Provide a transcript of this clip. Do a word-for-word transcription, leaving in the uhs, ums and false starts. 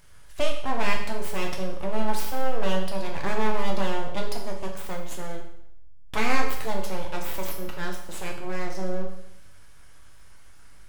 Fate will act in cycling, and we were soon mounted and on our way down into the thick sunshine. God's country, as Sisson calls the Saguazoo.